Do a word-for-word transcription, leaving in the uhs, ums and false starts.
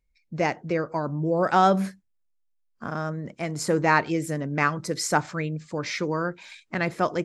that there are more of. Um, and so that is an amount of suffering for sure. And I felt like